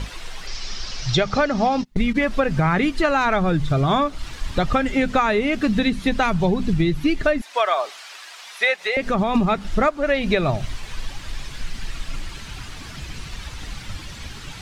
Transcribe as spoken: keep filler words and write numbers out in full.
जखन हम फ्रीवे पर गाड़ी चला रहल छलहुँ तखन एकाएक दृश्यता बहुत बेसी खसि पड़ल। से देख हम हतप्रभ रहि गेलहुँ।